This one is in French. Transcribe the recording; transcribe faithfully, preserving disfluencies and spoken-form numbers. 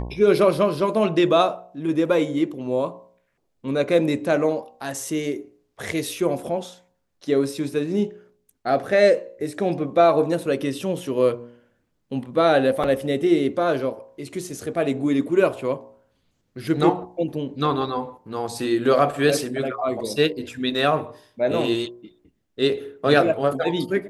Je- j'en- j'en- J'entends le débat. Le débat il y est pour moi. On a quand même des talents assez précieux en France, qu'il y a aussi aux États-Unis. Après, est-ce qu'on peut pas revenir sur la question sur, euh, on peut pas, la, enfin, la finalité est pas genre, est-ce que ce serait pas les goûts et les couleurs, tu vois? Je peux Non, comprendre ton. non, non, non, non. C'est le rap Ouais, U S, je c'est suis pas mieux que le d'accord rap avec toi. français et tu m'énerves. Bah non, Et, et c'est pas regarde, la- on va mon faire un avis. truc.